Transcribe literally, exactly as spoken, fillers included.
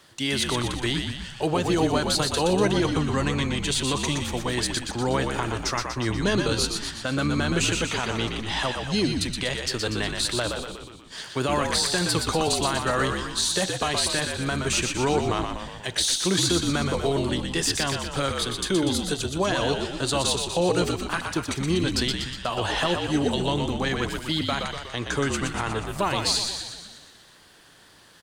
is going to be, or whether your website's already up and running and you're just looking for ways to grow it and attract new members, then the Membership Academy can help you to get to the next level. With our extensive course library, step-by-step membership roadmap, exclusive member-only discount perks and tools, as well as our supportive, active community that will help you along the way with feedback, encouragement and advice,